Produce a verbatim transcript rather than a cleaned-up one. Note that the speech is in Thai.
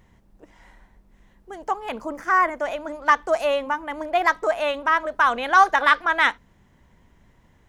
มึงต้องเห็นคุณค่าในตัวเองมึงรักตัวเองบ้างนะมึงได้รักตัวเองบ้างหรือเปล่าเนี่ยนอกจากรักมันอะ